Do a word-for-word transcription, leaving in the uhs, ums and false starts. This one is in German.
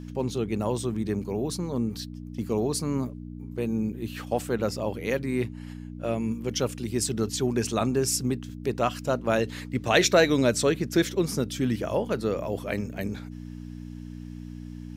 Sponsor genauso wie dem Großen. Und die Großen, wenn ich hoffe, dass auch er die ähm, wirtschaftliche Situation des Landes mit bedacht hat, weil die Preissteigerung als solche trifft uns natürlich auch, also auch ein, ein